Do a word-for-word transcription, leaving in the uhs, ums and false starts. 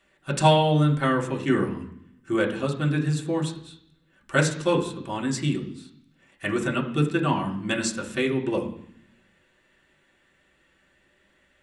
A tall and powerful Huron, who had husbanded his forces, pressed close upon his heels, and with an uplifted arm menaced a fatal blow.